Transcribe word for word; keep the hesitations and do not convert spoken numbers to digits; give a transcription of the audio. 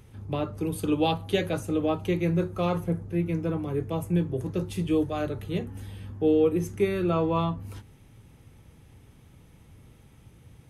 बात करूं स्लोवाकिया का, स्लोवाकिया के अंदर कार फैक्ट्री के अंदर हमारे पास में बहुत अच्छी जॉब आ रखी है। और इसके अलावा